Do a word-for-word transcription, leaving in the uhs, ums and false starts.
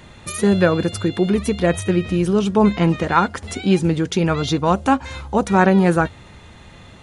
se beogradskoj publici predstaviti izložbom Enterakt između činova života, otvaranje za